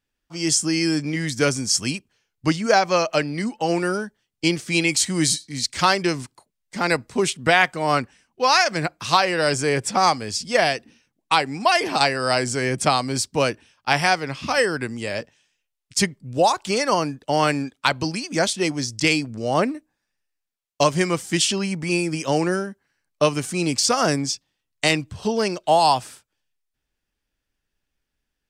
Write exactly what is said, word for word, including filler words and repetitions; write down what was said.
Obviously, the news doesn't sleep, but you have a, a new owner in Phoenix who is, is kind of kind of pushed back on, well, I haven't hired Isaiah Thomas yet. I might hire Isaiah Thomas, but I haven't hired him yet. To walk in on, on I believe yesterday was day one of him officially being the owner of the Phoenix Suns and pulling off